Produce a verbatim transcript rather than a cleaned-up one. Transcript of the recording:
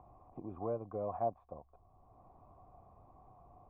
It was where the girl had stopped.